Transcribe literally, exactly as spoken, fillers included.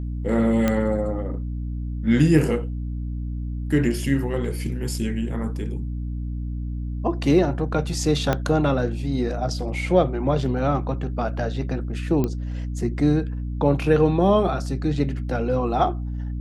euh, lire que de suivre les films et séries à la télé. Ok, en tout cas, tu sais, chacun dans la vie a son choix, mais moi, j'aimerais encore te partager quelque chose. C'est que, contrairement à ce que j'ai dit tout à l'heure là,